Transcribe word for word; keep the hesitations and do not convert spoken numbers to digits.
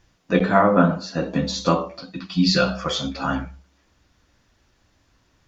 The caravans had been stopped at Giza for some time.